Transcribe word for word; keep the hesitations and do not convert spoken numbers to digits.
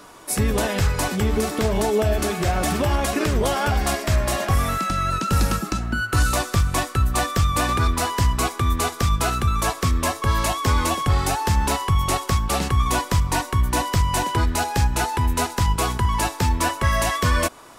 Ціле, ніби в того лебедя два крила.